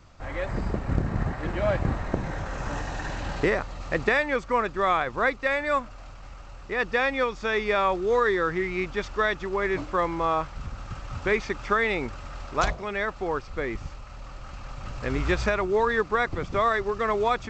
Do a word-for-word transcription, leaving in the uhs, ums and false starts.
I guess, enjoy. Yeah, and Daniel's going to drive, right Daniel? Yeah, Daniel's a uh, warrior. He, he just graduated from uh, basic training, Lackland Air Force Base. And he just had a warrior breakfast. All right, we're going to watch him.